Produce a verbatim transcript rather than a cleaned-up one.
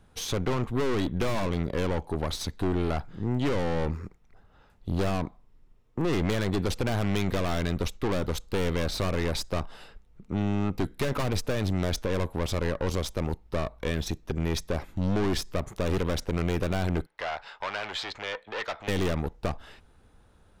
Don't Worry Darling-elokuvassa kyllä, joo. Ja niin, mielenkiintoista nähdä minkälainen tosta tulee tosta T V-sarjasta. Mm, tykkään kahdesta ensimmäistä elokuvasarjan osasta, mutta en sitten niistä muista, tai hirveästi en ole niitä nähnytkään. Olen nähnyt siis ne ekat neljä, mutta